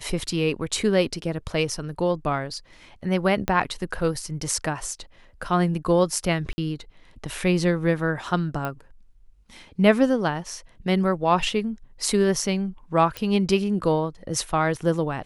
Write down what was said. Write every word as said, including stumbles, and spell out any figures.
fifty-eight were too late to get a place on the gold bars, and they went back to the coast in disgust, calling the gold stampede the Fraser River humbug. Nevertheless, men were washing, sluicing, rocking, and digging gold as far as Lillooet.